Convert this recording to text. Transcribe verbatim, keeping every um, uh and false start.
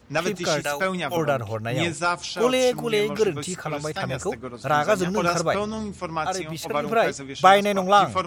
Nawet jeśli spełnia warunki, nie zawsze otrzymuje możliwość skorzystania z tego rozwiązania oraz pełną informację o warunkach zawieszonych w